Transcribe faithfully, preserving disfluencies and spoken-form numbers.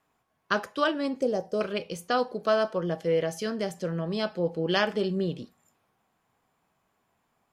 Actualmente la torre está ocupada por la Federación de Astronomía Popular del Midi.